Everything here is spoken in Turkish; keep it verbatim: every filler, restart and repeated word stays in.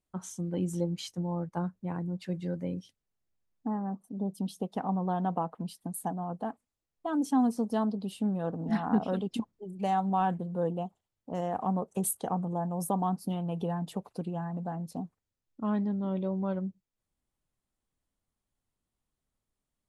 aslında izlemiştim orada. Yani o çocuğu değil. Evet, geçmişteki anılarına bakmıştın sen orada. Yanlış anlaşılacağını da düşünmüyorum ya. Öyle çok izleyen vardır böyle e, anı, eski anılarını. O zaman tüneline giren çoktur yani bence. Aynen öyle, umarım.